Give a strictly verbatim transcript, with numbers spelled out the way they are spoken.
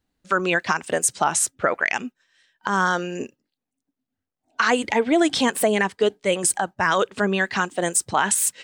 Vermeer Confidence Plus program. Um, I, I really can't say enough good things about Vermeer Confidence Plus.